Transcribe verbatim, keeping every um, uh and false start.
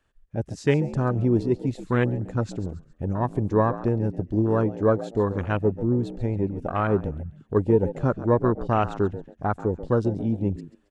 At the same time, he was Icky's friend and customer, and often dropped in at the Blue Light drugstore to have a bruise painted with iodine, or get a cut rubber plastered after a pleasant evening